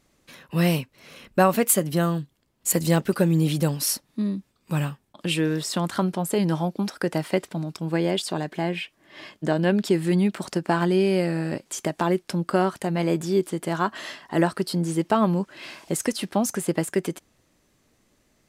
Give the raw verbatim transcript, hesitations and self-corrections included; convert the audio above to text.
Ouais, bah en fait, ça devient, ça devient un peu comme une évidence. Mm. Voilà. Je suis en train de penser à une rencontre que tu as faite pendant ton voyage sur la plage, d'un homme qui est venu pour te parler, euh, qui t'a parlé de ton corps, ta maladie, et cetera, alors que tu ne disais pas un mot. Est-ce que tu penses que c'est parce que tu étais